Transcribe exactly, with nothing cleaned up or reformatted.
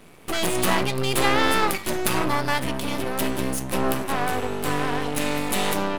It's dragging me down. Come on, light the candle. Let's go hard.